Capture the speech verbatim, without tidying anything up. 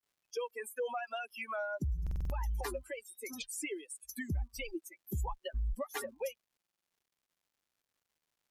Joking, still my Mercury man. Bipolar, crazy thing, serious. Do rap, Jamie thing. Fuck them, brush them, wait.